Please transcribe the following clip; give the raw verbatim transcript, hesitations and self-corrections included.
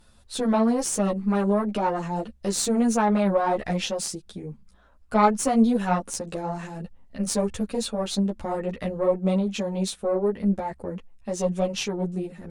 Sir Melias said, My lord Galahad, as soon as I may ride I shall seek you. God send you health, said Galahad, and so took his horse and departed, and rode many journeys forward and backward, as adventure would lead him.